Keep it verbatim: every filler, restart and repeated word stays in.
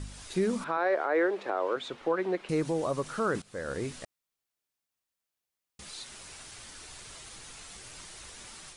Two high iron towers supporting the cable of a current ferry.